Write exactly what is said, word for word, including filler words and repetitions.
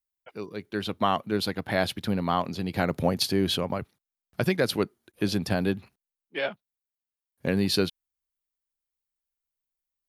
Uh, like there's a mount there's like a pass between the mountains and he kind of points to. So I'm like, I think that's what is intended. Yeah. And he says,